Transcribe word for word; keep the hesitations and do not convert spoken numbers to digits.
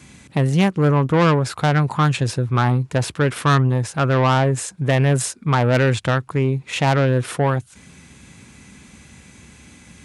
As yet little Dora was quite unconscious of my desperate firmness otherwise. Then, as my letters darkly shadowed it forth,